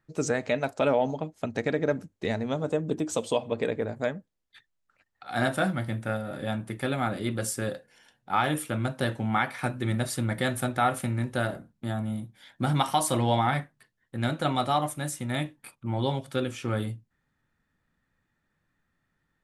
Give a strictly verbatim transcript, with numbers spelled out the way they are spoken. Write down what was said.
انت زي كانك طالع عمره، فانت كده كده بت... يعني مهما تعمل بتكسب صحبه كده كده، فاهم؟ انا فاهمك انت، يعني بتتكلم على ايه بس. عارف لما انت يكون معاك حد من نفس المكان، فانت عارف ان انت يعني مهما حصل هو معاك. انما انت لما تعرف ناس هناك الموضوع مختلف شوية.